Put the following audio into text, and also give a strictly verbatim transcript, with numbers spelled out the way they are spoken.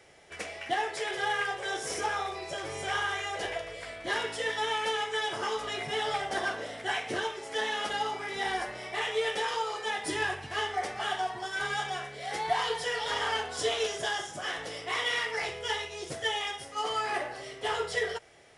Don't you love the songs of Zion? Don't you love that holy feeling that comes down over you and you know that you're covered by the blood? Don't you love Jesus and everything he stands for? Don't you love